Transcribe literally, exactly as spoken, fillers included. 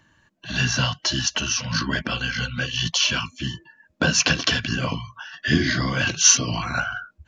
Les artistes sont joués par les jeunes Majid Cherfi, Pascal Kabirov et Joël Saurin.